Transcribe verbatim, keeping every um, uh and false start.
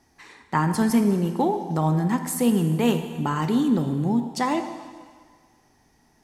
난 선생님이고 너는 학생인데 말이 너무 짧